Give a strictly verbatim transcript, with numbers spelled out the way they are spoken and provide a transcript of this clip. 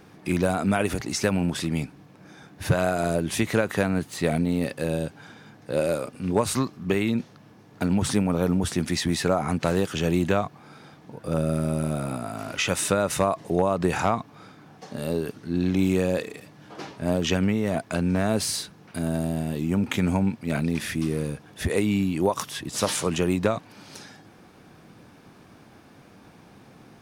إلى معرفة الإسلام والمسلمين. فالفكرة كانت يعني الوصل بين المسلم والغير المسلم في سويسرا عن طريق جريدة شفافة واضحة لجميع الناس يمكنهم يعني في في أي وقت يتصفحوا الجريدة